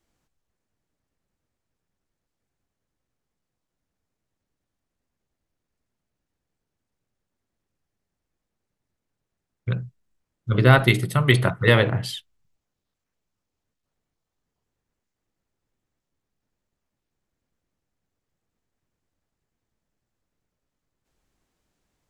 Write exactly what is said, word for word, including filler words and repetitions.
Navidad Artist, echa un vistazo, ya verás.